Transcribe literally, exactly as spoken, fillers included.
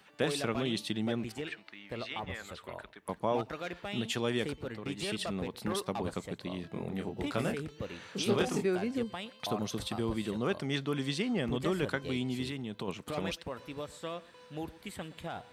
Да, все равно есть элемент, в общем-то, и везения, насколько ты попал на человека, который действительно вот, ну, с тобой какой-то есть, у него был коннект. Что, в этом, в увидел? что он что-то в тебя увидел. Но в этом есть доля везения, но доля как бы и невезения тоже, потому что